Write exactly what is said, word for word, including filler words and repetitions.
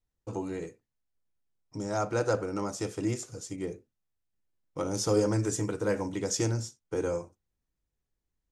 porque me daba plata, pero no me hacía feliz, así que, bueno, eso obviamente siempre trae complicaciones, pero